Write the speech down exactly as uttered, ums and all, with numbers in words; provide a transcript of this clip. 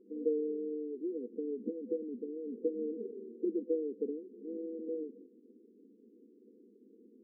And, uh, yeah, so John told me, Brian, saying, looking forward to that. And, uh,